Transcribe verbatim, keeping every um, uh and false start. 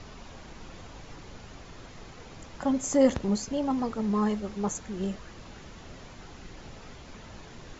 Концерт Муслима Магомаева в Москве.